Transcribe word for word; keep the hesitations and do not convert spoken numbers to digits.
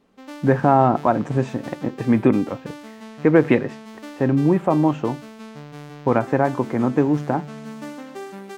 Deja... Vale, entonces es mi turno entonces. ¿Qué prefieres? ¿Ser muy famoso por hacer algo que no te gusta